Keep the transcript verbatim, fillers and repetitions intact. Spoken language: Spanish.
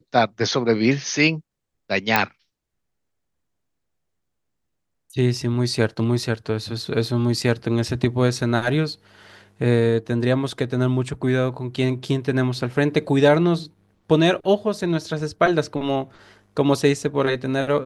de sobrevivir sin dañar. Sí, sí, muy cierto, muy cierto. Eso es, eso es muy cierto. En ese tipo de escenarios eh, tendríamos que tener mucho cuidado con quién, quién tenemos al frente, cuidarnos, poner ojos en nuestras espaldas, como, como se dice por ahí, tener, o-